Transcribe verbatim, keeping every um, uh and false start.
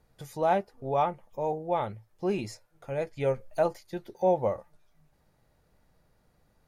To flight one oh one, please correct your altitude over.